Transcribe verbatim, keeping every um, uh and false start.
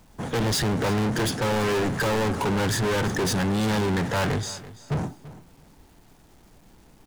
El asentamiento estaba dedicado al comercio de artesanía y metales.